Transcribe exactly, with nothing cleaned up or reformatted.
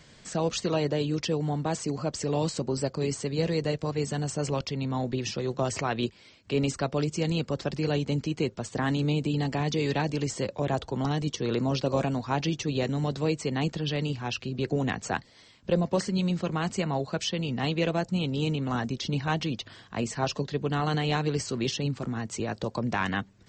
Saopštila je da je juče u Mombasi uhapsila osobu za koju se vjeruje da je povezana sa zločinima u bivšoj Jugoslaviji. Kenijska policija nije potvrdila identitet, pa strani mediji nagađaju radi li se o Ratku Mladiću ili možda Goranu Hadžiću, jednom od dvojice najtraženijih haških bjegunaca. Prema posljednjim informacijama uhapšeni najvjerovatnije nije ni Mladić ni Hadžić, a iz Haškog tribunala najavili su više informacija tokom dana.